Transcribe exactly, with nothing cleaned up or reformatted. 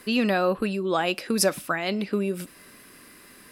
you know, who you like, who's a friend, who you've